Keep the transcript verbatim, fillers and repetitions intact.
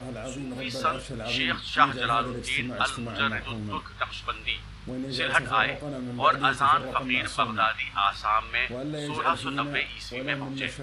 सूफी संत शेख शाह जलालुद्दीन अल-मुजर्रिदुल नक्शबंदी सिलहट आए और अजान फकीर बगदादी आसाम में सोलह सौ नब्बे ईस्वी में पहुंचे।